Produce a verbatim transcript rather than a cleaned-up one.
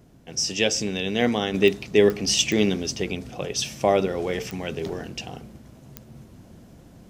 and suggesting that in their mind they, they were construing them as taking place farther away from where they were in time.